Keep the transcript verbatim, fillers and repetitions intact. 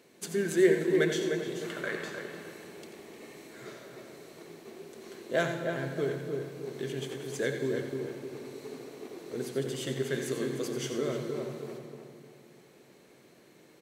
Zu viel Seelen und Menschlichkeit. Ja, ja, cool, cool. Definitiv sehr cool. Und jetzt möchte ich hier gefälligst auch irgendwas beschwören.